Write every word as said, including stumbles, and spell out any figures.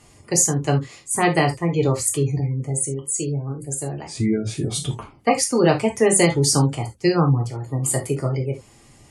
Köszöntöm Sardar Tagirovszky rendezőt. Szia, üdvözöllek! Szia, sziasztok! Textúra kétezer-huszonkettő a Magyar Nemzeti Galéria.